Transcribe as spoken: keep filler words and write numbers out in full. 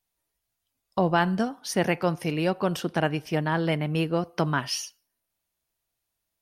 Obando se reconcilió con su tradicional enemigo Tomás.